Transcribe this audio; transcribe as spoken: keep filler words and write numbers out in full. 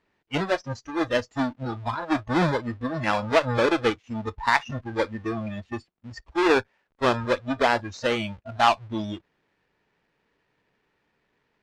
interesting stories as to, you know, why you're doing what you're doing now and what motivates you, the passion for what you're doing. And it's just it's clear from what you guys are saying about the